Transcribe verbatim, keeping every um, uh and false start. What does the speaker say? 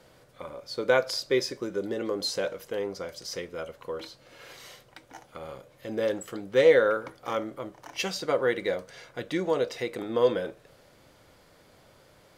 Uh, so that's basically the minimum set of things. I have to save that, of course. Uh, and then from there, I'm, I'm just about ready to go. I do want to take a moment